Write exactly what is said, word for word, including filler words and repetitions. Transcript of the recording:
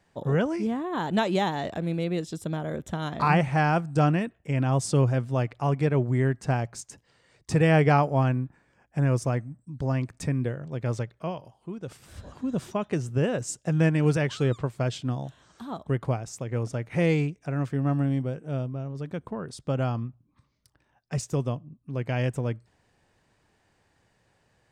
Really? Yeah. Not yet. I mean, maybe it's just a matter of time. I have done it, and also have like, I'll get a weird text. Today I got one, and it was like blank Tinder. Like I was like, oh, who the f- who the fuck is this? And then it was actually a professional oh. request. Like it was like, hey, I don't know if you remember me, but um, I was like, of course. But um, I still don't. Like I had to like